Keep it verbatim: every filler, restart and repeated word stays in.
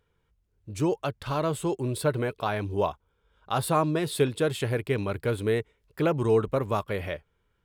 جو اٹھارہ سو انسٹھ میں قائم ہوا آسام میں سلچر شہر کے مرکز میں کلب روڈ پر واقع ہے.